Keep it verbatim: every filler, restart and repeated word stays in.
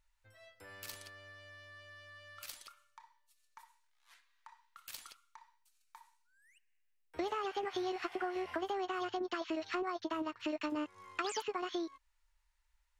上田綺世の シーエル 初ゴール。これで上田綺世に対する批判は一段落するかな。綾瀬素晴らしい。